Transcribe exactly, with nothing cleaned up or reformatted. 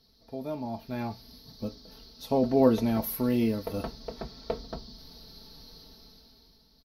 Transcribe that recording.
Pull them off now, but this whole board is now free of the